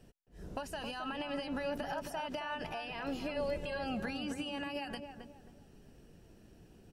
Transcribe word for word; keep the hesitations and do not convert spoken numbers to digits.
What's up, y'all? My name is Avery with the Upside Down, and I'm here with Young Breezy, and I got the